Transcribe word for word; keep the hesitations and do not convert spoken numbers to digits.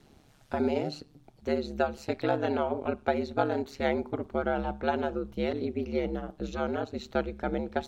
A més, des del segle dinou, el País Valencià incorpora la Plana d'Utiel i Villena, zones històricament castellanes.